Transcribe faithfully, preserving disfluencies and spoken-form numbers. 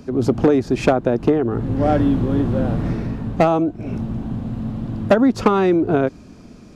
It was the police that shot that camera. Why do you believe that? Um, every time uh,